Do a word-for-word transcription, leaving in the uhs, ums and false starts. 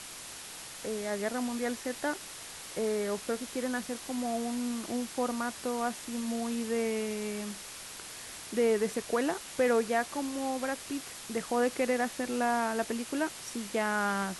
eh, a Guerra Mundial Z, eh, o creo que quieren hacer como un, un formato así muy de, de, de secuela, pero ya como Brad Pitt dejó de querer hacer la, la película, sí ya